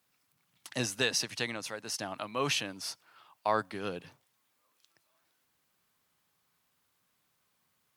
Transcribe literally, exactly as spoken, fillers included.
is this. If you're taking notes, write this down. Emotions are good.